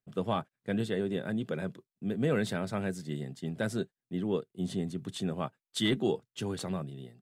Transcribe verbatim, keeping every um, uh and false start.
的话，感觉起来有点啊，你本来不没没有人想要伤害自己的眼睛，但是你如果隐形眼镜不清的话，结果就会伤到你的眼睛。